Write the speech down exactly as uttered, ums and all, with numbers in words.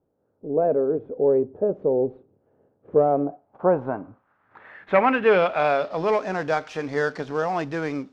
letters or epistles from prison. So I want to do a, a little introduction here because we're only doing